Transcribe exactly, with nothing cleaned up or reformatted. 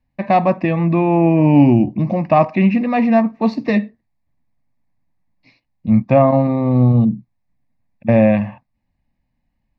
acaba tendo um contato que a gente não imaginava que fosse ter. Então, é,